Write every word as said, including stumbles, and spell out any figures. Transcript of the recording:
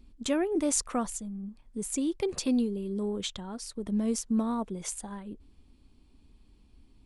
During this crossing, the sea continually launched us with the most marvellous sight.